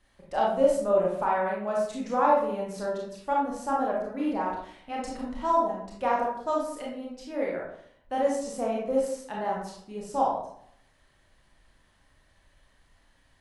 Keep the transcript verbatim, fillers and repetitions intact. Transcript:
of this mode of firing was to drive the insurgents from the summit of the redoubt and to compel them to gather close in the interior. That is to say, this announced the assault.